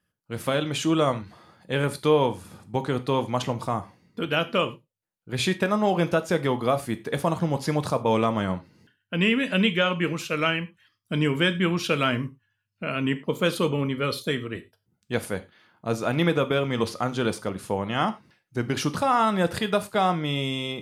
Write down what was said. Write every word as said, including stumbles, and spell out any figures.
רפאל משולם, ערב טוב, בוקר טוב, מה שלומך? תודה טוב. ראשית, תן לנו אוריינטציה גיאוגרפית, איפה אנחנו מוצאים אותך בעולם היום? אני, אני גר בירושלים, אני עובד בירושלים, אני פרופסור באוניברסיטה העברית. יפה, אז אני מדבר מלוס אנג'לס, קליפורניה, וברשותך אני אתחיל דווקא מ...